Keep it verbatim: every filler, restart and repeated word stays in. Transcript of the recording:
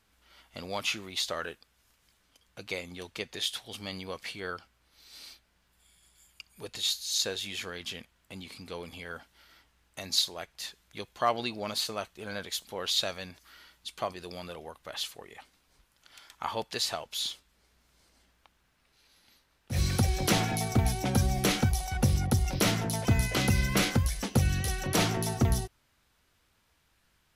And once you restart it, again, you'll get this tools menu up here with this says user agent, and you can go in here and select. You'll probably want to select Internet Explorer seven. It's probably the one that'll work best for you. I hope this helps.